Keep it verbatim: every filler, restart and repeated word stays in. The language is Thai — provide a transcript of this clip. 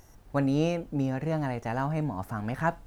วันนี้มีเรื่องอะไรจะเล่าให้หมอฟังไหมครับ